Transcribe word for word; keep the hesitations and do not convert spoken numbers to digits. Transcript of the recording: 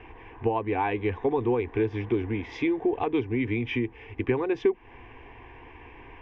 Bob Iger comandou a imprensa de dois mil e cinco a dois mil e vinte e permaneceu